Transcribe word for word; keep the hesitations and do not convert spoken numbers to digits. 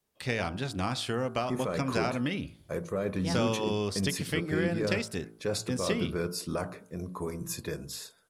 okay, I'm just not sure about if what I comes could, out of me. I'd write a yeah. huge So stick your finger in and taste it just and about see. The words luck and coincidence.